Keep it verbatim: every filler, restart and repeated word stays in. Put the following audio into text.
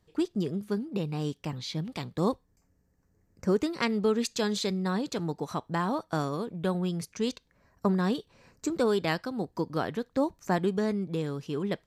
quyết những vấn đề này càng sớm càng tốt. Thủ tướng Anh Boris Johnson nói trong một cuộc họp báo ở Downing Street, ông nói, chúng tôi đã có một cuộc gọi rất tốt và đôi bên đều hiểu lập